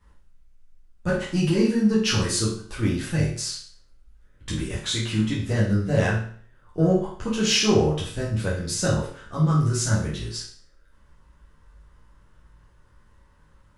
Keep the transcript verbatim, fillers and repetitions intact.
But he gave him the choice of three fates: to be executed then and there, or put ashore to fend for himself among the savages.